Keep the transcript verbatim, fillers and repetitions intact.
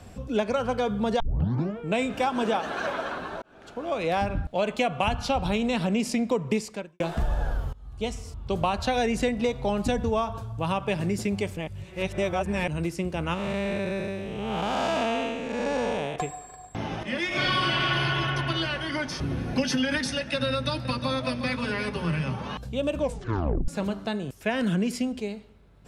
लग रहा था कि मजा नहीं, क्या मजा, छोड़ो यार। और क्या बादशाह भाई ने हनी सिंह को डिस कर दिया? यस yes, तो बादशाह का रिसेंटली एक कॉन्सर्ट हुआ, वहां पे हनी सिंह के फ्रेंड ने हनी सिंह का नाम कुछ कुछ लिरिक्स लिख के दे देता हूँ, पापा का कमबैक हो जाएगा तुम्हारे यहाँ। ये मेरे को समझता नहीं, फैन हनी सिंह के